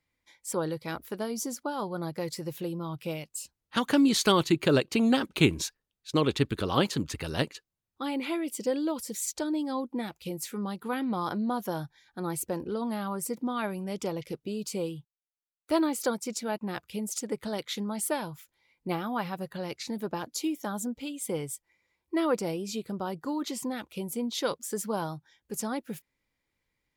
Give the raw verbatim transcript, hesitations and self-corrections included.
So I look out for those as well when I go to the flea market. How come you started collecting napkins? It's not a typical item to collect. I inherited a lot of stunning old napkins from my grandma and mother, and I spent long hours admiring their delicate beauty. Then I started to add napkins to the collection myself. Now I have a collection of about two thousand pieces. Nowadays you can buy gorgeous napkins in shops as well, but I prefer